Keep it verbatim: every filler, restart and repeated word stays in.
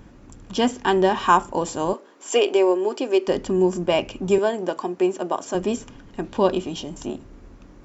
Just under half also said they were motivated to move back given the complaints about service and poor efficiency